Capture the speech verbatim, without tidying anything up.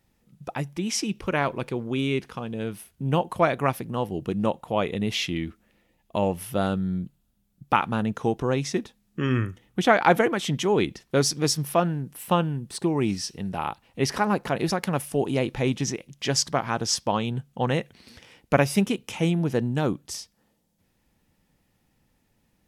D C put out like a weird kind of, not quite a graphic novel, but not quite an issue of um, Batman Incorporated, mm. which I, I very much enjoyed. There's there's some fun fun stories in that. It's kind of like kind of, it was like kind of forty-eight pages. It just about had a spine on it, but I think it came with a note.